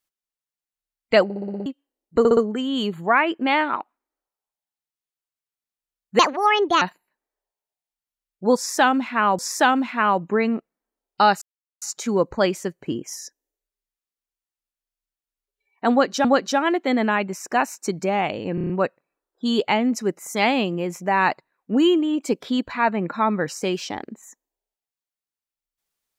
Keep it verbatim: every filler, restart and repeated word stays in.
that we believe right now that war and death will somehow, somehow bring us to a place of peace. And what, jo- what Jonathan and I discussed today, and what he ends with saying, is that we need to keep having conversations.